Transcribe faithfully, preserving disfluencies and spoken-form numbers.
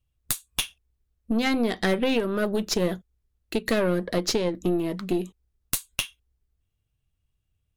Nyanya aryo ma gucek ki karot acel ingetgi.